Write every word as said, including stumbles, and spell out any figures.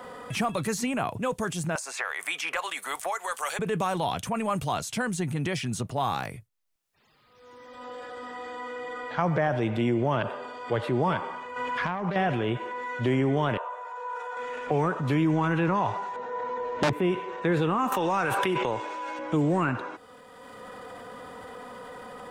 Chumba Casino. No purchase necessary. V G W Group. Void where prohibited by law. twenty-one plus. Terms and conditions apply. How badly do you want what you want? How badly do you want it? Or do you want it at all? You see, there's an awful lot of people who want